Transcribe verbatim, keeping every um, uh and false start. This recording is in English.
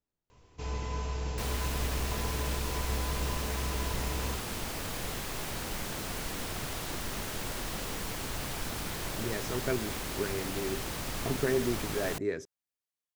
Yeah, sometimes it's brand new. I'm brand new to the ideas.